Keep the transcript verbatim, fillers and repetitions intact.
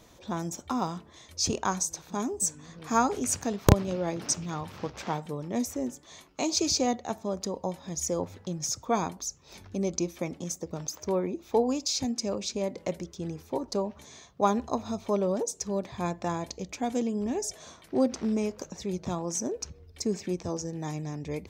plans are. She asked fans, how is California right now for travel nurses? And she shared a photo of herself in scrubs in a different Instagram story, for which Chantel shared a bikini photo. One of her followers told her that a traveling nurse would make three thousand to three thousand nine hundred